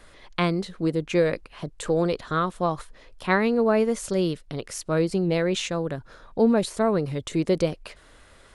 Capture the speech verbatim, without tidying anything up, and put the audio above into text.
and, with a jerk, had torn it half off, carrying away the sleeve and exposing Mary's shoulder, almost throwing her to the deck.